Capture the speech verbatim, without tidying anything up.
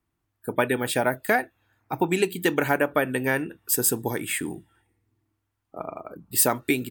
kepada masyarakat apabila kita berhadapan dengan sesebuah isu. Uh, di samping